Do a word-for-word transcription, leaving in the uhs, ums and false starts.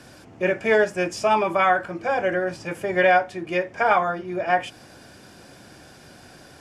It appears that some of our competitors have figured out to get power, you actually